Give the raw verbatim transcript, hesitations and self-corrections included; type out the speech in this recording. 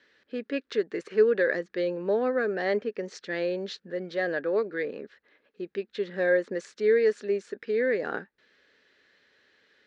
He pictured this Hilda as being more romantic and strange than Janet Orgreave. He pictured her as mysteriously superior.